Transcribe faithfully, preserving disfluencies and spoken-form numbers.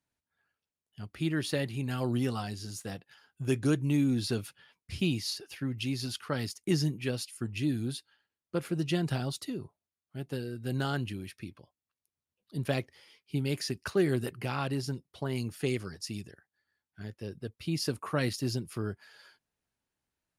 Now, Peter said he now realizes that the good news of peace through Jesus Christ isn't just for Jews, but for the Gentiles too, right? The, the non-Jewish people. In fact, he makes it clear that God isn't playing favorites either, right? The, the peace of Christ isn't for